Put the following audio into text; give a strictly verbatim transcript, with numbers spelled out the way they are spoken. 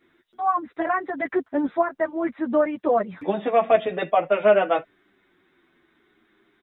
Nu am speranță decât în foarte mulți doritori. Cum se va face departajarea dacă